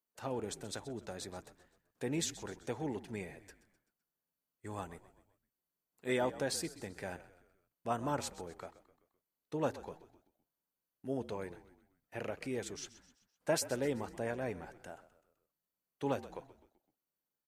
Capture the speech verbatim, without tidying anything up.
haudestansa huutaisivat, te niskurit, te hullut miehet. Juhani, ei auttaisi sittenkään, vaan marspoika. Tuletko? Muutoin, Herra Kiesus, tästä leimahtaa ja läimähtää. Tuletko?